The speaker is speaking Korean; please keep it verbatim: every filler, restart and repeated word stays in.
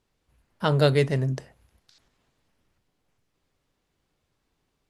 안 가게 되는데.